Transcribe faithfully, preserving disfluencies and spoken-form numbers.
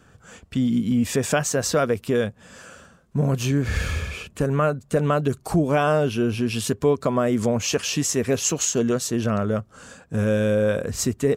Puis il fait face à ça avec, euh, mon Dieu, tellement, tellement de courage. Je ne sais pas comment ils vont chercher ces ressources-là, ces gens-là. Euh, c'était